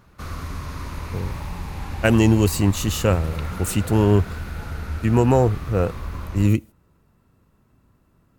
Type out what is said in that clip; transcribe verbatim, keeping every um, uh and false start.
Euh, amenez-nous aussi une chicha. Euh, profitons du moment. Euh, et